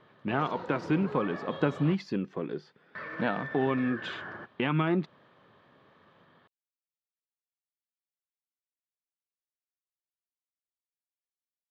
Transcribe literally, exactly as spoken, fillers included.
Ja, ob das sinnvoll ist, ob das nicht sinnvoll ist. Ja. Und er meint,